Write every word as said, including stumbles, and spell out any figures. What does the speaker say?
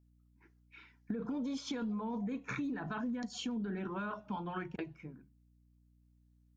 Le conditionnement décrit la variation de l'erreur pendant le calcul.